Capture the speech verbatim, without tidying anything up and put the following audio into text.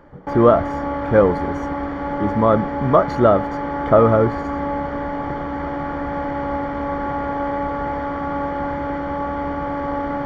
To us, Kelsis is my much loved co-host.